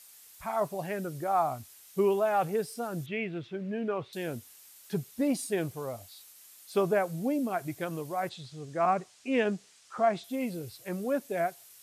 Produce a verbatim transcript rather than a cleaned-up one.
powerful hand of God who allowed His Son, Jesus, who knew no sin, to be sin for us so that we might become the righteousness of God in Christ Jesus. And with that,